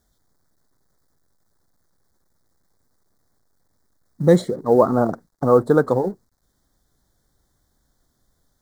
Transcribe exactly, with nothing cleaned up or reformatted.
ماشي، هو انا انا قلت لك اهو.